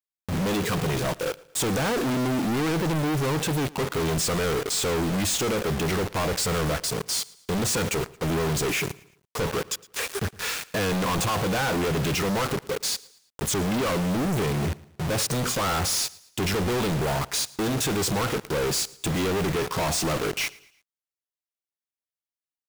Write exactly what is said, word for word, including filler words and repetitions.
many companies out there. So that, we, moved, we were able to move relatively quickly in some areas. So we stood up a digital product center of excellence in the center of the organization, corporate. And on top of that, we have a digital marketplace. And so we are moving best-in-class digital building blocks into this marketplace to be able to get cross-leverage.